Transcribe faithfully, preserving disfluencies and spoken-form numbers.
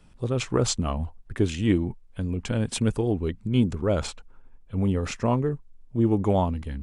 Let us rest now, because you and Lieutenant Smith Oldwick need the rest, and when you are stronger we will go on again."